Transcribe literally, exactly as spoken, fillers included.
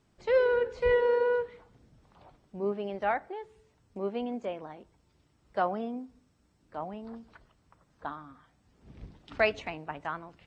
Toot, toot. Moving in darkness, moving in daylight. Going, going, gone. Freight Train by Donald